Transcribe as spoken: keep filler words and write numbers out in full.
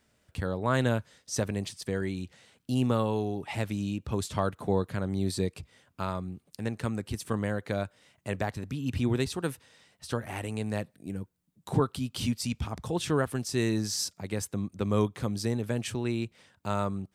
Carolina. Seven Inch, it's very emo, heavy, post-hardcore kind of music. Um, and then come the Kids from America and Back to the B E P, where they sort of start adding in that, you know, quirky, cutesy pop culture references. I guess the the Moog comes in eventually. Um,